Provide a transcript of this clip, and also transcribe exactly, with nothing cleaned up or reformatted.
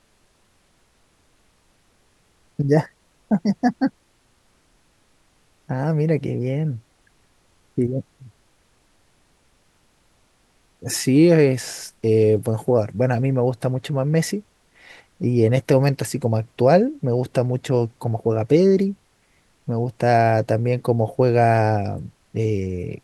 Ya. Ah, mira, qué bien. Qué bien. Sí, es eh, buen jugador. Bueno, a mí me gusta mucho más Messi y en este momento, así como actual, me gusta mucho cómo juega Pedri, me gusta también cómo juega, eh,